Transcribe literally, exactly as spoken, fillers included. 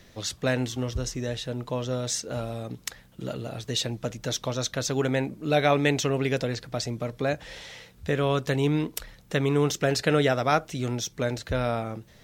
Els plens no es decideixen coses, eh, es deixen petites coses que segurament legalment són obligatòries que passin per ple, però tenim, tenim uns plens que no hi ha debat i uns plens que,